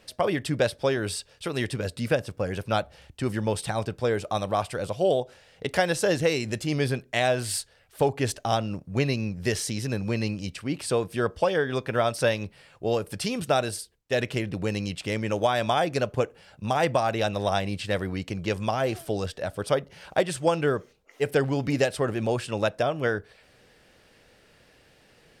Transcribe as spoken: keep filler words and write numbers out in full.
It's probably your two best players, certainly your two best defensive players, if not two of your most talented players on the roster as a whole. It kind of says, hey, the team isn't as focused on winning this season and winning each week. So if you're a player, you're looking around saying, well, if the team's not as dedicated to winning each game, you know, why am I going to put my body on the line each and every week and give my fullest effort? So I, I just wonder if there will be that sort of emotional letdown where